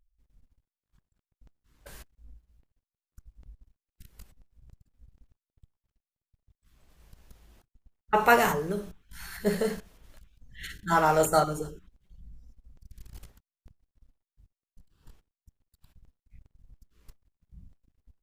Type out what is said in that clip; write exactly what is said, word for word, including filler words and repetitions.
Pappagallo? No, no, lo so, lo so.